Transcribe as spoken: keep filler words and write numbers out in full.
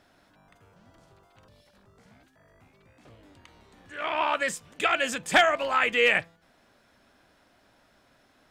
Oh, this gun is a terrible idea!